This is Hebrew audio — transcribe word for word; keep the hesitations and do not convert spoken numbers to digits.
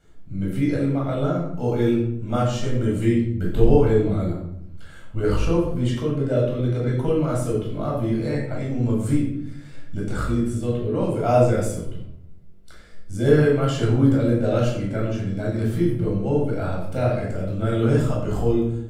מביא אל מעלה או אל מה שמביא בתורו אל מעלה. הוא יחשוב וישקול בדעתו לגבי כל מעשה או תנועה ויראה האם הוא מביא לתכלית זאת או לא, ואז יעשה אותו. זה מה שהוא התעלה דרש מאיתנו שנדאג לפיו באומרו ואהבת את אדוני אלוהיך בכל